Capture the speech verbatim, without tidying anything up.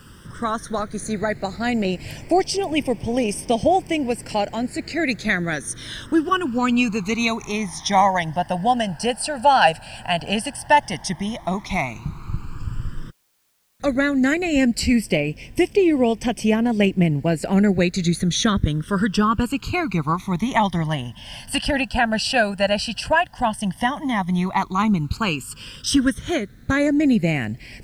Crosswalk you see right behind me. Fortunately for police, the whole thing was caught on security cameras. We want to warn you the video is jarring, but the woman did survive and is expected to be okay. Around nine a m Tuesday, fifty-year-old Tatiana Laitman was on her way to do some shopping for her job as a caregiver for the elderly. Security cameras show that as she tried crossing Fountain Avenue at Lyman Place, she was hit by a minivan.